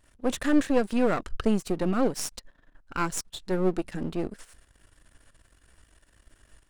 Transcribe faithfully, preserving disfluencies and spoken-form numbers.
"Which country of Europe pleased you the most?" asked the rubicund youth.